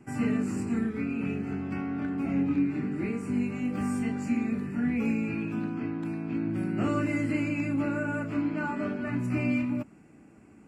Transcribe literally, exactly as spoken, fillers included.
history, and you embrace it, it sets you free. Oh, did they work on all the landscape?